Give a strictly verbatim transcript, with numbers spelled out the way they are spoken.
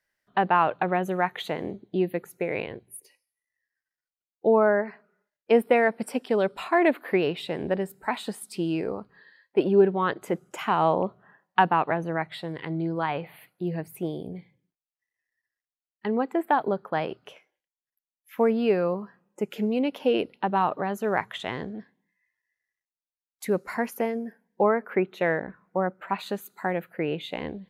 about a resurrection you've experienced? Or is there a particular part of creation that is precious to you that you would want to tell about resurrection and new life you have seen? And what does that look like for you to communicate about resurrection to a person or a creature or a precious part of creation